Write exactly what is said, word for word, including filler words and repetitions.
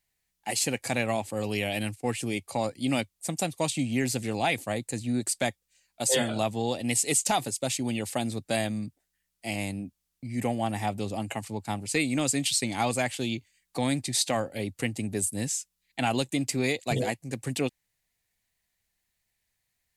I should have cut it off earlier. And unfortunately, it cost, you know, it sometimes costs you years of your life, right? Because you expect a certain yeah. level, and it's it's tough, especially when you're friends with them and you don't want to have those uncomfortable conversations. You know, it's interesting. I was actually going to start a printing business, and I looked into it. Like, yeah. I think the printer was